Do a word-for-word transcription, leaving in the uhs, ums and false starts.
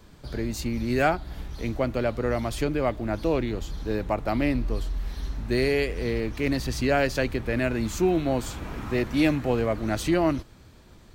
Previsibilidad en cuanto a la programación de vacunatorios, de departamentos, de eh, qué necesidades hay que tener de insumos, de tiempo de vacunación.